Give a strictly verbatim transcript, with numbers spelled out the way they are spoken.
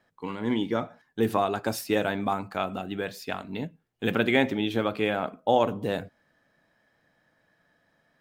con una mia amica, lei fa la cassiera in banca da diversi anni, e lei praticamente mi diceva che orde